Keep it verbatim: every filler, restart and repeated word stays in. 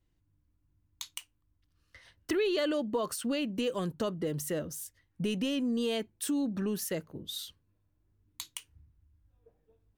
Three yellow box wey dey on top themselves dey dey near two blue circles.